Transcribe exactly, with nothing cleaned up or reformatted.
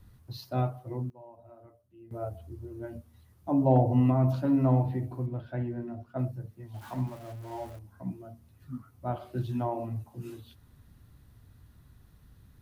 Astaghfirullah Rabbi ve etûbü ileyh. Allahümme adkhilna fi kulli khayrin adkhalte fi Muhammeden ve ala Muhammed ve akhrijna min kulli